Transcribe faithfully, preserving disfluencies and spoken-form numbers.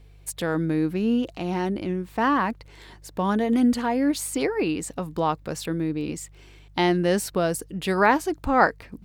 movie, and in fact spawned an entire series of blockbuster movies. And this was Jurassic Park,